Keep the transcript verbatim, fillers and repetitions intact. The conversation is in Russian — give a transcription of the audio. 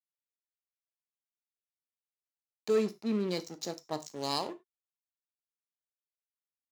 То есть ты меня сейчас послал?